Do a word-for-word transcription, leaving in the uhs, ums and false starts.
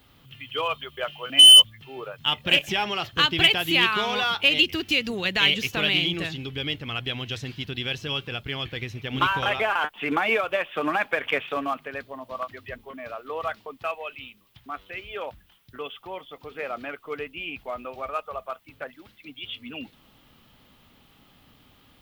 tutti i giorni o bianco-nero, figurati. Apprezziamo eh, la sportività apprezziamo. di Nicola e, e di tutti e due, dai, e, giustamente. E quella di Linus indubbiamente, ma l'abbiamo già sentito diverse volte, è la prima volta che sentiamo ma Nicola. Ma ragazzi, ma io adesso non è perché sono al telefono con Radio Bianconera, lo raccontavo a Linus, ma se io lo scorso, cos'era, mercoledì, quando ho guardato la partita, gli ultimi dieci minuti,